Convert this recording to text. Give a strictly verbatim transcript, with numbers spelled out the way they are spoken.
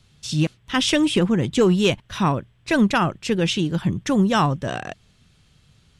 及他升学或者就业考证照，这个是一个很重要的